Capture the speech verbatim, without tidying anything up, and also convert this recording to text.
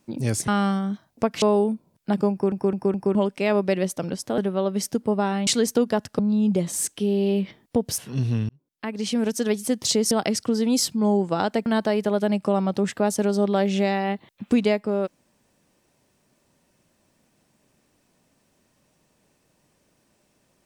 Jasně. A pak šou na konkur, konkur, konkur holky a obě dvě se tam dostaly do velovystupování. Šli s tou Katkou desky, pops. Mm-hmm. A když jim v roce dva tisíce tři byla exkluzivní smlouva, tak na tady tato Nikola Matoušková se rozhodla, že půjde jako